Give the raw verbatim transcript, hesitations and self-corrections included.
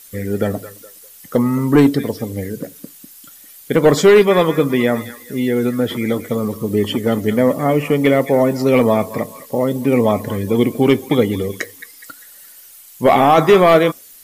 എഴുതണം. കംപ്ലീറ്റ് പ്രസംഗം എഴുതാം. പിന്നെ കുറച്ച് കഴിയുമ്പോൾ നമുക്ക് എന്ത് ചെയ്യാം, ഈ എഴുതുന്ന ശീലമൊക്കെ നമുക്ക് ഉപേക്ഷിക്കാം. പിന്നെ ആവശ്യമെങ്കിൽ ആ പോയിന്റ്സുകൾ മാത്രം പോയിന്റുകൾ മാത്രം എഴുതുക, ഒരു കുറിപ്പ് കയ്യിൽ വെക്കുക. അപ്പൊ ആദ്യം ആദ്യം